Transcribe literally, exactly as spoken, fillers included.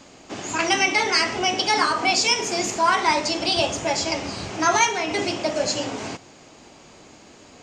Fundamental mathematical operations is called algebraic expression. Now I am going to pick the question.